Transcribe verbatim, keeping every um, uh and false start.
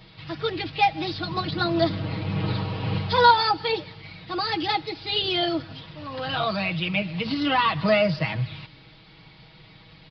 I couldn't have kept this up much longer. Hello, Alfie. Am I glad to see you? Oh, hello there, Jimmy. This is the right place, then.